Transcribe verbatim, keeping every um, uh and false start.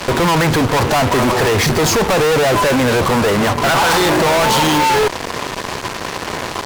un momento importante di crescita. Il suo parere al termine del convegno? Rappresento oggi